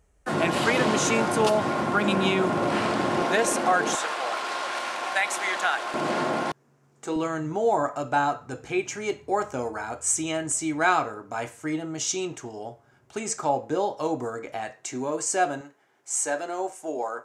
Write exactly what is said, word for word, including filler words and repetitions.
And Freedom Machine Tool bringing you this arch support. Thanks for your time. To learn more about the Patriot OrthoRoute C N C router by Freedom Machine Tool, please call Bill Oberg at two oh seven, seven oh four,